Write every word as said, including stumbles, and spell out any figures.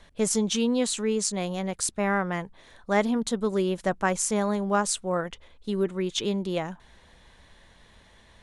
His ingenious reasoning and experiment led him to believe that by sailing westward he would reach India.